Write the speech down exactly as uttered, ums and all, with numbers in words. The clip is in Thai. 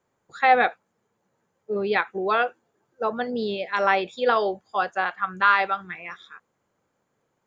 แค่แบบ เออ อยากรู้ว่า แล้วมันมีอะไรที่เราพอจะทำได้บ้างไหมอะคะ?